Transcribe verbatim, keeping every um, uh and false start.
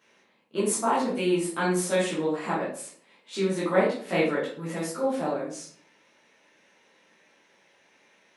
In spite of these unsociable habits, she was a great favourite with her schoolfellows.